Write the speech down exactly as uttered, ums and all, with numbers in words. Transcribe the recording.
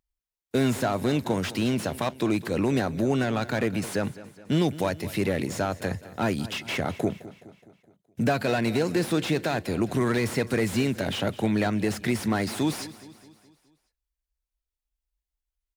Însă, având conștiința faptului că lumea bună la care visăm nu poate fi realizată aici și acum. Dacă la nivel de societate lucrurile se prezintă așa cum le-am descris mai sus,